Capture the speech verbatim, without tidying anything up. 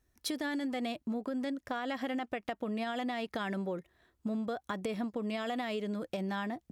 അച്യുതാനന്ദനെ മുകുന്ദൻ കാലഹരണപ്പെട്ട പുണ്യാളനായി കാണുമ്പോൾ മുമ്പ് അദ്ദേഹം പുണ്യാളനായിരുന്നു എന്നാണ്